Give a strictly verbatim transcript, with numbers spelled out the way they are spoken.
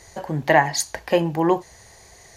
de contrast que involucra